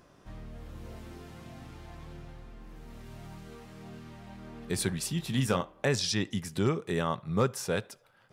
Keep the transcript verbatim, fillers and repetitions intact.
Et celui-ci utilise un S G X deux et un Mod sept